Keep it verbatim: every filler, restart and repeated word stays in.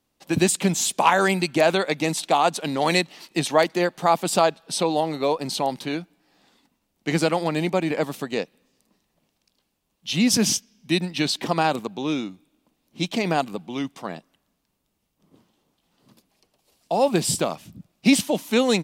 That this conspiring together against God's anointed is right there, prophesied so long ago in Psalm two. Because I don't want anybody to ever forget. Jesus didn't just come out of the blue. He came out of the blueprint. All this stuff. He's fulfilling